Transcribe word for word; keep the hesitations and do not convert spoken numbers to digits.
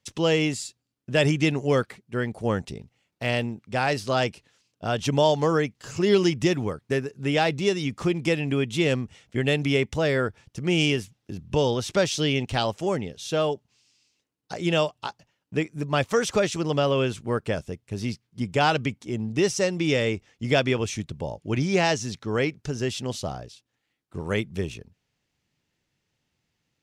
displays that he didn't work during quarantine. And guys like uh, Jamal Murray clearly did work. The, the idea that you couldn't get into a gym if you're an N B A player, to me, is, is bull, especially in California. So, you know, I, the, the, my first question with LaMelo is work ethic, because he's you got to be in this N B A. You got to be able to shoot the ball. What he has is great positional size, great vision.